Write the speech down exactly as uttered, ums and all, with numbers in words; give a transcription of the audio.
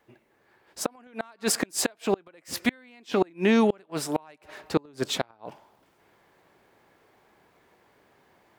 Someone who not just conceptually but experientially knew what it was like to lose a child.